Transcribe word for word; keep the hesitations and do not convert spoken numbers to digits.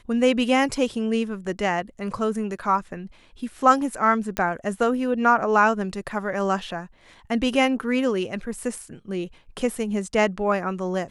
When they began taking leave of the dead and closing the coffin, he flung his arms about as though he would not allow them to cover Elisha, and began greedily and persistently kissing his dead boy on the lips.